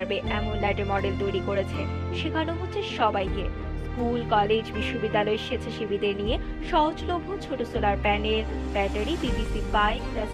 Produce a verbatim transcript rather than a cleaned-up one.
এমন ladder model তৈরি করেছে। শেখানো হচ্ছে সবাইকে। স্কুল, কলেজ, বিশ্ববিদ্যালয়ের স্বেচ্ছাসেবীদের নিয়ে সহজলভ্য ছোট solar panel, battery, PVC pipe,